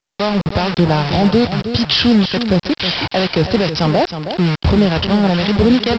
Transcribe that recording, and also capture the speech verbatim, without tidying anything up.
On parle de la rando Pitchoun cette fois-ci avec Sébastien Basse, premier adjoint à la mairie de Bruniquel.